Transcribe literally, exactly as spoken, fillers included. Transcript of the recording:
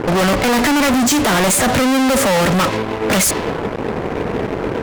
e la camera digitale sta prendendo forma. Presso